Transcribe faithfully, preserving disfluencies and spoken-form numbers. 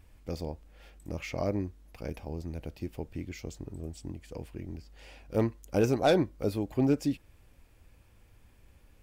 besser nach Schaden. dreitausend hat der T V P geschossen, ansonsten nichts Aufregendes. Ähm, alles in allem, also grundsätzlich